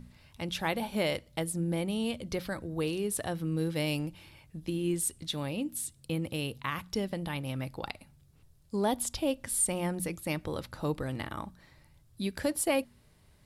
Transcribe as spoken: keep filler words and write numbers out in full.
and try to hit as many different ways of moving these joints in an active and dynamic way. Let's take Sam's example of Cobra now. You could say